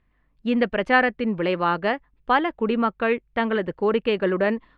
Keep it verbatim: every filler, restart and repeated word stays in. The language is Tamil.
இந்த பிரச்சாரத்தின் விளைவாக, பல குடிமக்கள் தங்களது கோரிக்கைகளுடன்